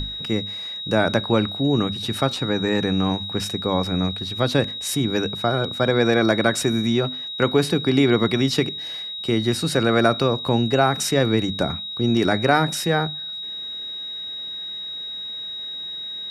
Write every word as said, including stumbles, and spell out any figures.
che da, da qualcuno che ci faccia vedere, no, queste cose, no? Che ci faccia, sì, ved- fa- fare vedere la grazia di Dio, però questo equilibrio, perché dice che, che Gesù si è rivelato con grazia e verità, quindi la grazia